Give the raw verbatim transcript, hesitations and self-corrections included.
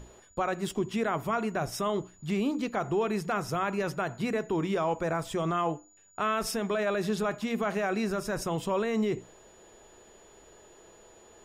para discutir a validação de indicadores das áreas da diretoria operacional. A Assembleia Legislativa realiza a sessão solene